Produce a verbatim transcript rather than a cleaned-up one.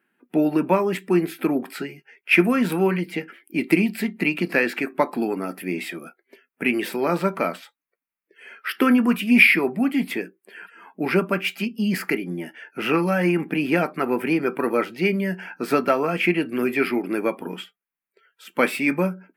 поулыбалась по инструкции, чего изволите, и тридцать три китайских поклона отвесила. Принесла заказ. «Что-нибудь еще будете?» Уже почти искренне, желая им приятного времяпровождения, задала очередной дежурный вопрос. «Спасибо,